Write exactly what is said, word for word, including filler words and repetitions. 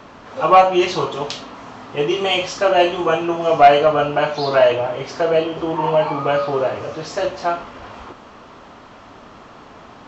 अब आप ये सोचो, यदि मैं x का वैल्यू वन लूँगा, y का वन बाय फोर आएगा, x का वैल्यू टू लूँगा, टू बाय फोर आएगा। तो इससे अच्छा